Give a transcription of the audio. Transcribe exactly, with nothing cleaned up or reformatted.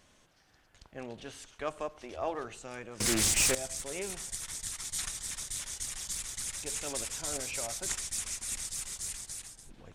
And we'll just scuff up the outer side of the shaft sleeve. Get some of the tarnish off it.